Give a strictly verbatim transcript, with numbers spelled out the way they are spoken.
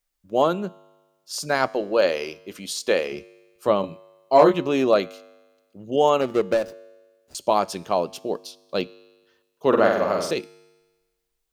one snap away, if you stay, from arguably like one of the best spots in college sports, like quarterback at Ohio State.